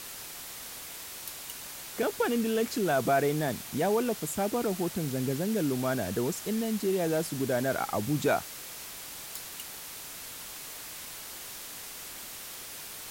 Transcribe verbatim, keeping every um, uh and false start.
Kamfanin dillancin labarai N A N ya wallafa sabon rahoton zanga-zangar lumana da wasu 'yan Najeriya za su gudanar a Abuja.